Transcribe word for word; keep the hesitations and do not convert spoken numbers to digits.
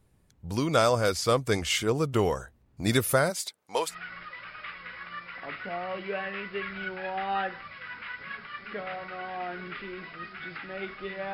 Blue Nile has something she'll adore. Need it fast? Most... I'll tell you anything you want. Come on, Jesus, just make it happen.